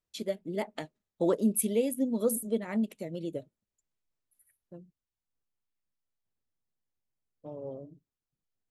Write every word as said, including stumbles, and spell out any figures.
ده، لا، هو انت لازم غصب عنك تعملي ده. اه